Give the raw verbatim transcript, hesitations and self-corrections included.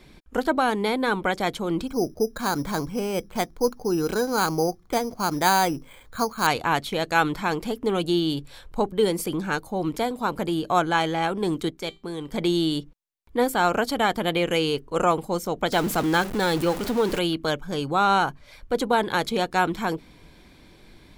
รัฐบาลแนะนำประชาชนที่ถูกคุกคามทางเพศแชทพูดคุยเรื่องลามกแจ้งความได้เข้าข่ายอาชญากรรมทางเทคโนโลยีพบเดือนสิงหาคมแจ้งความคดีออนไลน์แล้ว หนึ่งจุดเจ็ด หมื่นคดีนางสาวรัชดาธนเดเรกรองโฆษกประจำสำนักนายกรัฐมนตรีเปิดเผยว่าปัจจุบันอาชญากรรมทาง